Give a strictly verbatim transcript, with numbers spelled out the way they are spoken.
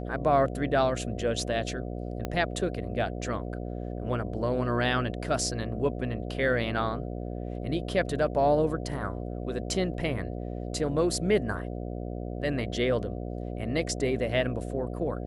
I borrowed three dollars from Judge Thatcher, and Pap took it and got drunk, and went a-blowing around and cussing and whooping and carrying on, and he kept it up all over town with a tin pan till most midnight. Then they jailed him, and next day they had him before court.